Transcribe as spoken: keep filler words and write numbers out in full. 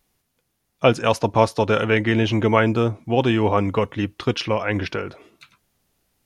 Als erster Pastor der evangelischen Gemeinde wurde Johann Gottlieb Tritschler eingestellt.